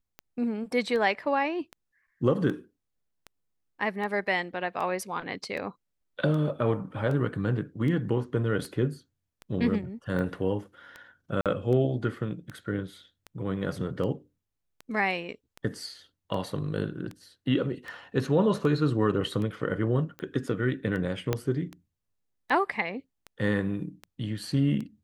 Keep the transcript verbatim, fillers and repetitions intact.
Mm-hmm. Did you like Hawaii? Loved it. I've never been, but I've always wanted to. Uh, I would highly recommend it. We had both been there as kids when we were like Mm-hmm. ten, twelve. Uh, a whole different experience going as an adult. Right. It's awesome. It, it's, I mean, it's one of those places where there's something for everyone. It's a very international city, Okay. and you see.